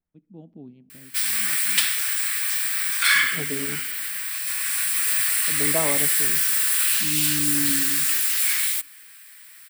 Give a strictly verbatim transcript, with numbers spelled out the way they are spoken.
Muito bom, pô, o gameplay. É bem, é bem da hora, assim. E...